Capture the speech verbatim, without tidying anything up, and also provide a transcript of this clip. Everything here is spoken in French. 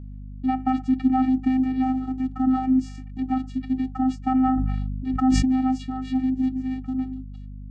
La particularité de l'œuvre de Commons est d'articuler constamment les considérations juridiques et économiques.